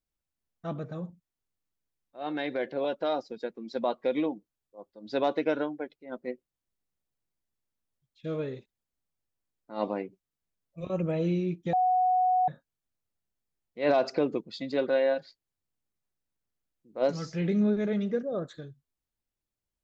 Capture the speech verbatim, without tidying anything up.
आप बताओ। हाँ, मैं ही बैठा हुआ था, सोचा तुमसे बात कर लूं, तो अब तुमसे बातें कर रहा हूँ बैठ के यहाँ पे। अच्छा भाई। हाँ भाई। और भाई क्या? यार आजकल तो कुछ नहीं चल रहा है यार। और बस। ट्रेडिंग वगैरह नहीं कर रहे हो आजकल?